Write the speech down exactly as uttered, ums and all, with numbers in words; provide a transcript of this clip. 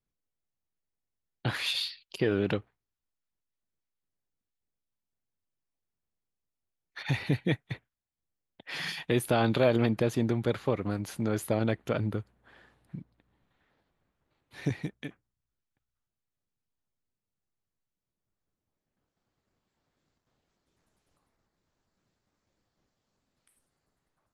Qué duro. Estaban realmente haciendo un performance, no estaban actuando.